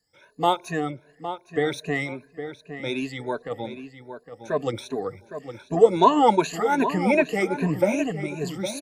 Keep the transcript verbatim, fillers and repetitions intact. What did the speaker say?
Mocked him. Mocked him. Bears came. Bears came. Made easy work of him. Made easy work of him. Troubling story. Troubling story. But what Mom was trying to communicate and convey to me is